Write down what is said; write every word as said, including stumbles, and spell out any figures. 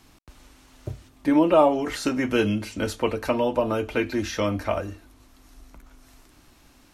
Dim ond awr sydd i fynd nes bod y canolfannau pleidleisio yn cau.